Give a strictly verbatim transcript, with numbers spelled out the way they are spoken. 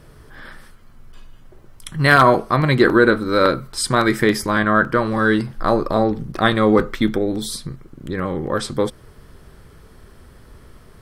Now I'm gonna get rid of the smiley face line art. Don't worry, I'll, I'll I know what pupils, you know, are supposed to